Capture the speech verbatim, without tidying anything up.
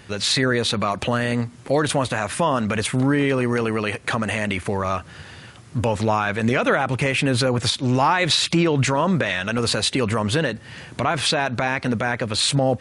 that's serious about playing or just wants to have fun, but it's really, really, really come in handy for uh, both live. And the other application is uh, with this live steel drum band. I know this has steel drums in it, but I've sat back in the back of a small